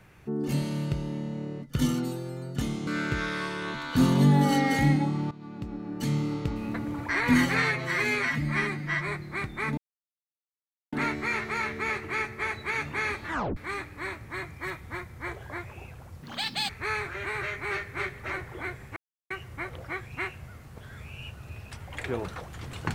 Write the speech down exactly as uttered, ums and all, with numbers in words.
Kill him.